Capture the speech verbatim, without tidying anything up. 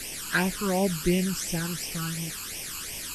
After all, Ben is satisfying it.